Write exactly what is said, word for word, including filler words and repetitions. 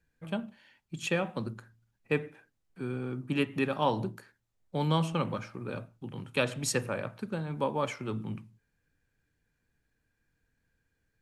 hiç şey yapmadık. Hep e, biletleri aldık. Ondan sonra başvuruda yap, bulunduk. Gerçi bir sefer yaptık. Hani ba- başvuruda bulunduk.